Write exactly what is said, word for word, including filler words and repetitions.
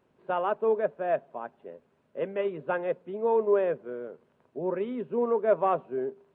Salato che face, e me i zanghepingo nueve, o riso no che va su,